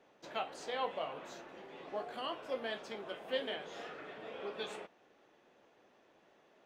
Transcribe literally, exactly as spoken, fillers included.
Cup sailboats, we're complementing the finish with this